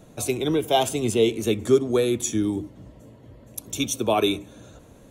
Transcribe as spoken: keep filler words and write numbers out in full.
Fasting, intermittent fasting is a, is a good way to teach the body